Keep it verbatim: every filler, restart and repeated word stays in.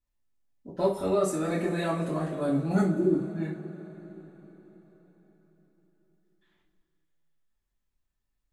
طب خلاص يبقى انا كده ايه عملت معاك الواجب. المهم قول.